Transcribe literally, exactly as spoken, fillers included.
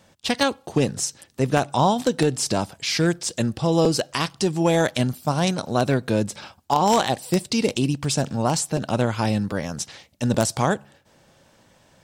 Check out Quince. They've got all the good stuff, shirts and polos, activewear, and fine leather goods, all at fifty to eighty percent less than other high-end brands. And the best part?